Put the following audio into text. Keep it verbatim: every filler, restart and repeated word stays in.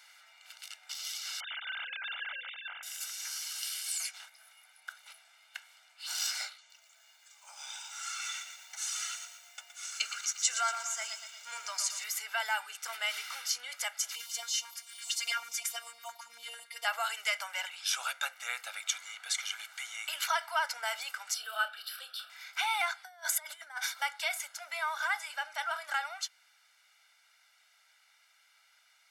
Tu veux un conseil? Monte dans ce bus et va là où il t'emmène et continue ta petite vie bien chiante. Je te garantis que ça vaut beaucoup mieux que d'avoir une dette envers lui. J'aurai pas de dette avec Johnny parce que je l'ai payé. Il fera quoi à ton avis quand il aura plus de fric? Hé hey Harper, salut, ma, ma caisse est tombée en rade et il va me falloir une rallonge.